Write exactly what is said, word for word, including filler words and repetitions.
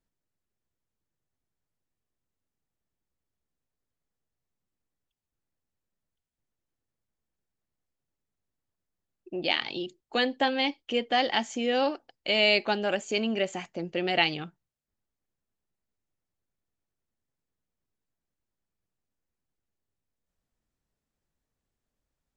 Ya, y cuéntame qué tal ha sido eh, cuando recién ingresaste en primer año.